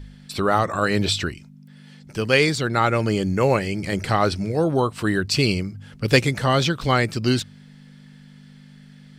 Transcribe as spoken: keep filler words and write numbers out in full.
throughout our industry. Delays are not only annoying and cause more work for your team, but they can cause your client to lose